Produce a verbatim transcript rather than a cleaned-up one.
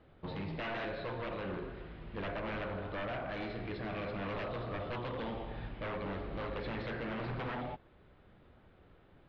Se instala el software del, de la cámara en la computadora, ahí se empiezan a relacionar los datos, la foto con la ubicación exacta. No sé cómo